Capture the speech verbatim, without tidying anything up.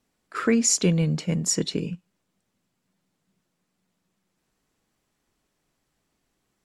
increased in intensity.